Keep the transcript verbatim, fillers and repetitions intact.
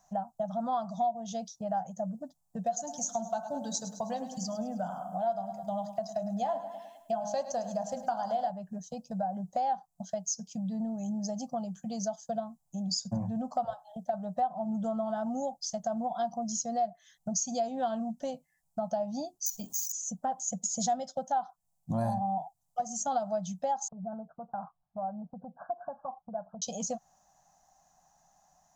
là. Il y a vraiment un grand rejet qui est là. Et tu as beaucoup de personnes qui ne se rendent pas compte de ce problème qu'ils ont eu ben, voilà, dans, dans leur cadre familial. Et en fait, il a fait le parallèle avec le fait que bah, le père, en fait, s'occupe de nous. Et il nous a dit qu'on n'est plus les orphelins. Et il s'occupe de nous comme un véritable père en nous donnant l'amour, cet amour inconditionnel. Donc, s'il y a eu un loupé dans ta vie, c'est, c'est, pas, c'est, c'est jamais trop tard. Ouais. En choisissant la voie du père, c'est jamais trop tard. Voilà, mais c'était très, très fort qu'il a prêché. Et c'est